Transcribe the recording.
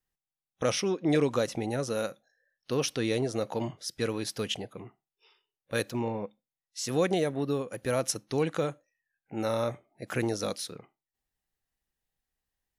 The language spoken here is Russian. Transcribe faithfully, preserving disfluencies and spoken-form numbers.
Прошу не ругать меня за то, что я не знаком с первоисточником. Поэтому сегодня я буду опираться только на экранизацию.